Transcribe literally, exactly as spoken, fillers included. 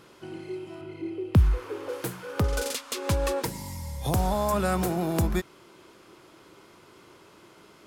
حالمو